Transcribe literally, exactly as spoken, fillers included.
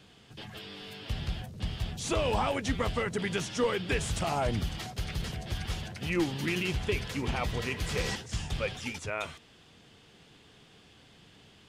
So, how would you prefer to be destroyed this time? You really think you have what it takes, Vegeta?